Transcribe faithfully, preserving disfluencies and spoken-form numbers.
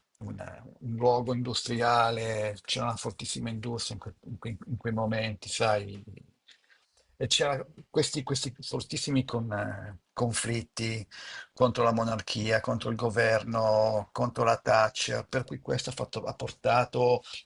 un, un luogo industriale, c'era una fortissima industria in, que- in que- in quei momenti, sai, e c'era questi, questi fortissimi con- eh, conflitti contro la monarchia, contro il governo, contro la Thatcher, per cui questo ha fatto- ha portato